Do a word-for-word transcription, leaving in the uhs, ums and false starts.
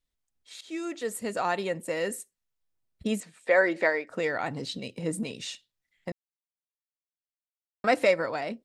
huge as his audience is, he's very, very clear on his his niche. And my favorite way,